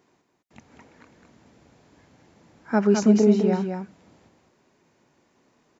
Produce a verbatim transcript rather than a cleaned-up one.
А вы с ней друзья?